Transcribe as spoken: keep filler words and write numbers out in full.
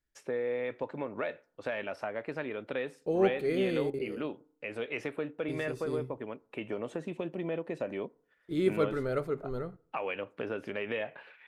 este Pokémon Red, o sea, de la saga que salieron tres, Ok. Red, Yellow y Blue. Eso, ese fue el Sí, primer sí, juego de sí. Pokémon, que yo no sé si fue el primero que salió. Y fue No el es. primero, fue el Ah, primero. ah, bueno, pues hazte una idea.